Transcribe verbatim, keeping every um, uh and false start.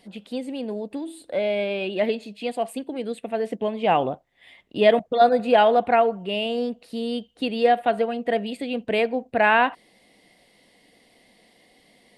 de quinze minutos, é, e a gente tinha só cinco minutos para fazer esse plano de aula. E era um plano de aula para alguém que queria fazer uma entrevista de emprego para